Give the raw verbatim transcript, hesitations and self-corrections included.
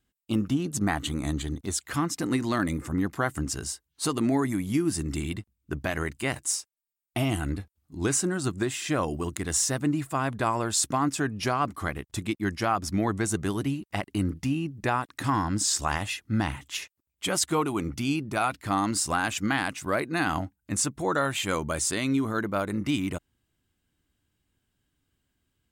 Indeed's matching engine is constantly learning from your preferences, so the more you use Indeed, the better it gets. And listeners of this show will get a seventy-five dollars sponsored job credit to get your jobs more visibility at Indeed.com slash match. Just go to Indeed.com slash match right now and support our show by saying you heard about Indeed.